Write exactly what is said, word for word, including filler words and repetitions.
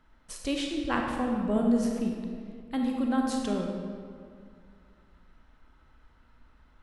The station platform burned his feet, and he could not stir.